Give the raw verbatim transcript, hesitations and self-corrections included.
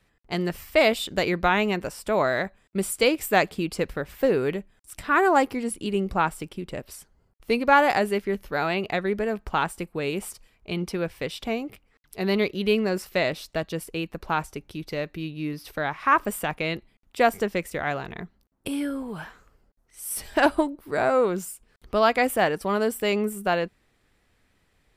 And the fish that you're buying at the store mistakes that Q-tip for food. It's kind of like you're just eating plastic Q-tips. Think about it as if you're throwing every bit of plastic waste into a fish tank, and then you're eating those fish that just ate the plastic Q-tip you used for a half a second just to fix your eyeliner. Ew. So gross. But like I said, it's one of those things that it